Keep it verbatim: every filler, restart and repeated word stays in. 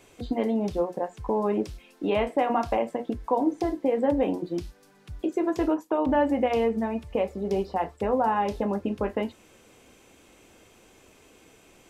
chinelinho de outras cores, e essa é uma peça que com certeza vende. E se você gostou das ideias, não esquece de deixar seu like, é muito importante.